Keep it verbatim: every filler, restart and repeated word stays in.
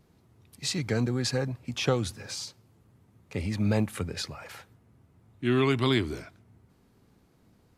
You see a gun to his head? He chose this. Okay, he's meant for this life. You really believe that?